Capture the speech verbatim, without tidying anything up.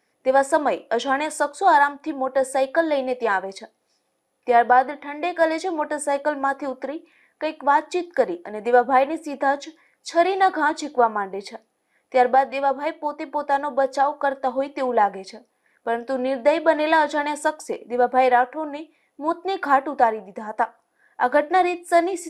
તેવા સમય અજાણ્યા શખ્સો આરામથી મોટરસાયકલ લઈને ત્યાં આવે છે. ત્યારબાદ ઠંડે કલેજે મોટરસાયકલમાંથી ઉતરી કંઈક વાતચીત કરી અને દેવાભાઈને સીધા જ છરીના ઘા ઝીકવા માંડે છે. ત્યારબાદ દેવાભાઈ પોતે પોતાનો બચાવ કરતા હોય તેવું લાગે છે, પરંતુ નિર્દય બનેલા અજાણ્યા શખ્સે દેવાભાઈ રાઠોડને મોતને ઘાટ ઉતારી દીધા હતા. આ ઘટના રીતસરની